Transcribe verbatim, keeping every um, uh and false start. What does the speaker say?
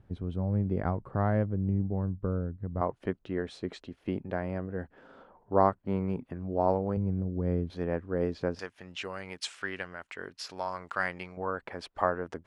was only the outcry of a newborn berg about fifty or sixty feet in diameter, rocking and wallowing in the waves it had raised as if enjoying its freedom after its long grinding work as part of the